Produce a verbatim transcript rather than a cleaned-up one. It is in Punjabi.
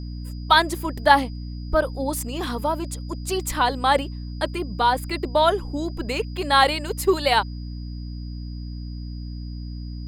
ਪੰਜ ਫੁੱਟ ਦਾ ਹੈ ਪਰ ਉਸ ਨੇ ਹਵਾ ਵਿੱਚ ਉੱਚੀ ਛਾਲ ਮਾਰੀ ਅਤੇ ਬਾਸਕਟਬਾਲ ਹੂਪ ਦੇ ਕਿਨਾਰੇ ਨੂੰ ਛੂਹ ਲਿਆ।